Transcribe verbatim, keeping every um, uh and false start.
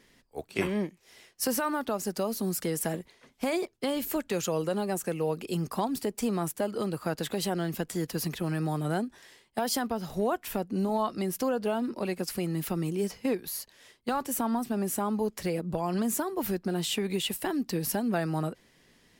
Okej. Okay. Mm. Susanne har hört av sig till oss och hon skriver så här: hej, jag är i fyrtioårsåldern, har ganska låg inkomst, är timanställd undersköterska och tjänar ungefär tio tusen kronor i månaden. Jag har kämpat hårt för att nå min stora dröm och lyckats få in min familj i ett hus. Jag har tillsammans med min sambo tre barn. Min sambo får ut mellan tjugo och tjugofem tusen varje månad.